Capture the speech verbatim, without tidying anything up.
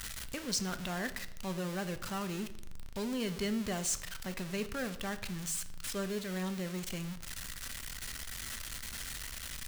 It was not dark, although rather cloudy. Only a dim dusk, like a vapor of darkness, floated around everything.